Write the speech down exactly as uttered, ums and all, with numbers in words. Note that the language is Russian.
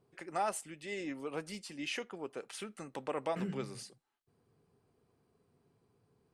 нас, людей, родителей, еще кого-то, абсолютно по барабану Безосу.